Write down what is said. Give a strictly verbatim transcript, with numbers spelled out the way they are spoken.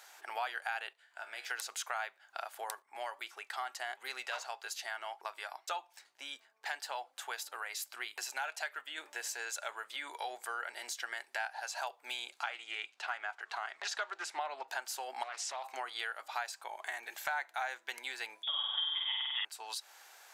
And while you're at it, uh, make sure to subscribe uh, for more weekly content. It really does help this channel. Love y'all. So the Pentel Twist Erase three. This is not a tech review. This is a review over an instrument that has helped me ideate time after time. I discovered this model of pencil my sophomore year of high school, and in fact, I've been using pencils